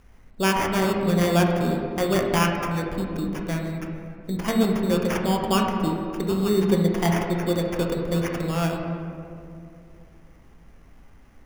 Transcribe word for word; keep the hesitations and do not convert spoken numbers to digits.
Last night, when I left you, I went back to your pee-pee stones, intending to make a small quantity to be used in the test which would have taken place tomorrow.